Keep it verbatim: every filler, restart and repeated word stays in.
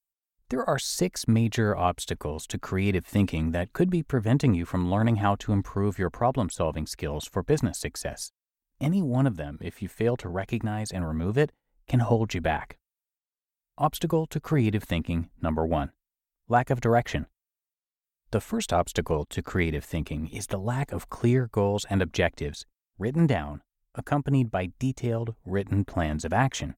There are six major obstacles to creative thinking that could be preventing you from learning how to improve your problem-solving skills for business success. Any one of them, if you fail to recognize and remove it, can hold you back. Obstacle to creative thinking number one, lack of direction. The first obstacle to creative thinking is the lack of clear goals and objectives written down, accompanied by detailed written plans of action.